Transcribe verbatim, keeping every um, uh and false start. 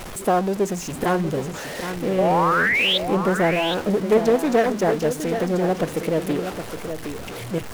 estábamos necesitando eh, empezar a... De hecho, ya, ya, ya estoy empezando la parte creativa.